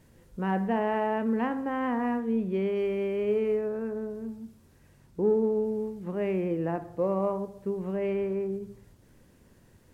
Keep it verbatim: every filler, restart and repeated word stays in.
Madame la mariée, ouvrez la porte, ouvrez.